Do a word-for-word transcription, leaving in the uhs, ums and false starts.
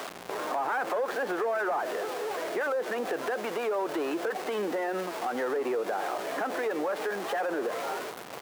Well, hi, folks. This is Roy Rogers. You're listening to W D O D thirteen ten on your radio dial. Country and Western Chattanooga.